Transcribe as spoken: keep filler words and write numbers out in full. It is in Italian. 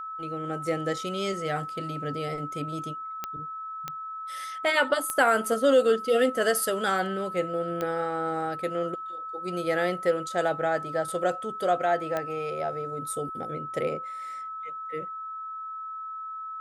con un'azienda cinese, anche lì praticamente i meeting. È abbastanza, solo che ultimamente adesso è un anno che non, eh, che non lo tocco, quindi chiaramente non c'è la pratica, soprattutto la pratica che avevo, insomma, mentre... mentre-